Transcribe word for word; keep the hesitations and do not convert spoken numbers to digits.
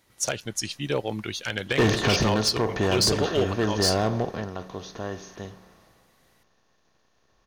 zeichnet sich wiederum durch eine längliche Schnauze und größere Ohren aus.